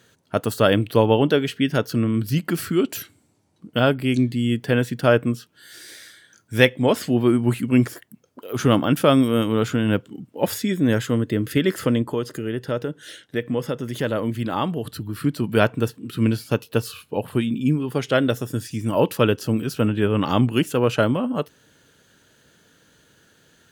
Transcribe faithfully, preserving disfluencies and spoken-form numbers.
hat das da eben sauber runtergespielt, hat zu einem Sieg geführt, ja, gegen die Tennessee Titans. Zach Moss, wo wir wo ich übrigens schon am Anfang äh, oder schon in der Offseason ja schon mit dem Felix von den Colts geredet hatte. Zach Moss hatte sich ja da irgendwie einen Armbruch zugefügt. So, wir hatten das, zumindest hatte ich das auch für ihn ihm so verstanden, dass das eine Season-Out-Verletzung ist, wenn du dir so einen Arm brichst, aber scheinbar hat